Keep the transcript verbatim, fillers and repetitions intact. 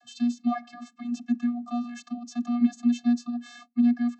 чтение знаки, в принципе, ты указываешь, что вот с этого места начинается у меня ГФ